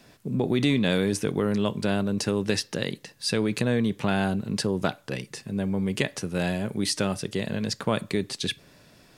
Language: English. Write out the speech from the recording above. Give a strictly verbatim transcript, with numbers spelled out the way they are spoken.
What we do know is that we're in lockdown until this date, so we can only plan until that date. And then when we get to there, we start again, and it's quite good to just